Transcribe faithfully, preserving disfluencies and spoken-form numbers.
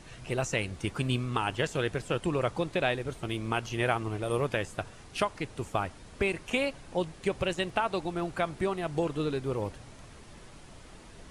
che la senti e quindi immagini. Adesso le persone, tu lo racconterai, le persone immagineranno nella loro testa ciò che tu fai. Perché ho, ti ho presentato come un campione a bordo delle due ruote?